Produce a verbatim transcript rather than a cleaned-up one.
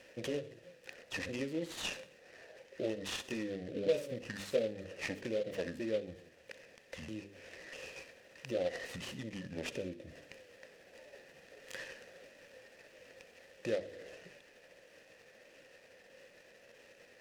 이게 Zwischengewicht und den ersten Kühlern hochgeladen von Sehern, die ja, sich ihm gegenüberstellten. Der